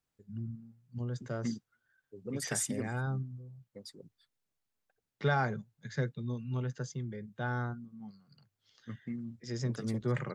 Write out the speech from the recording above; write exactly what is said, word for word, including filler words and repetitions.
no, no lo estás exagerando. Claro, exacto, no, no lo estás inventando, no, no, no. Ujú. Ese Entonces, sentimiento es, re-